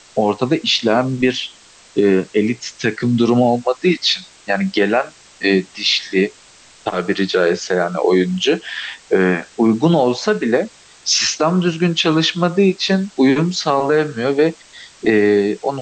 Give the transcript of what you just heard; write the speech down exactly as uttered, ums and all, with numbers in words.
ortada işleyen bir e, elit takım durumu olmadığı için yani gelen e, dişli tabiri caizse yani oyuncu e, uygun olsa bile sistem düzgün çalışmadığı için uyum sağlayamıyor ve e, o